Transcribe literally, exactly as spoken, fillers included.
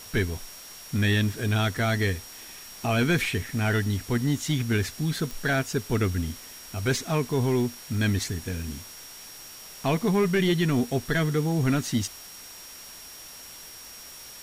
pivo. Nejen v N H K G, ale ve všech národních podnicích byl způsob práce podobný a bez alkoholu nemyslitelný. Alkohol byl jedinou opravdovou hnací